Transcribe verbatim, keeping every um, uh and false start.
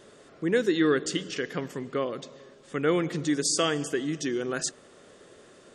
We know that you are a teacher come from God, for no one can do the signs that you do unless